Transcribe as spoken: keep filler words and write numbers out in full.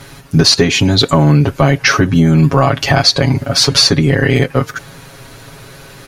The station is owned by Tribune Broadcasting, a subsidiary of